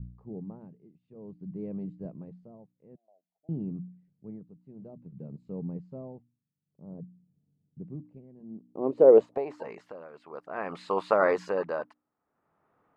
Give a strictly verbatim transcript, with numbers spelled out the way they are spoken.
cool mod. It shows the damage that myself and my team, when you're platooned up, have done. So myself, uh, the poop cannon... Oh, I'm sorry, it was Space Ace that I was with. I am so sorry I said that.